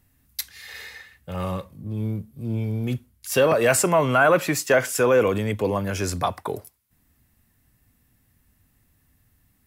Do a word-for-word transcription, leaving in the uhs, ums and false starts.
Uh, my celá, ja som mal najlepší vzťah z celej rodiny, podľa mňa, že s babkou.